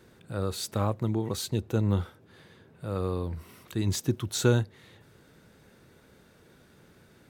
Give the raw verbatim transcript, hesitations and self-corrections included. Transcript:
stát nebo vlastně ten, ty instituce